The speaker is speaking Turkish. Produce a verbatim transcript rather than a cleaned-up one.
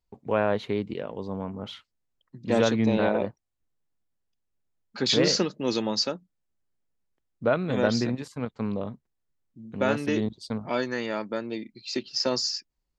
Bayağı şeydi ya o zamanlar. Güzel Gerçekten ya. günlerdi. Kaçıncı Ve sınıftın o zaman sen? ben mi? Ben Üniversite. birinci sınıftım daha. Ben Üniversite de birinci sınıf. aynen ya. Ben de yüksek lisans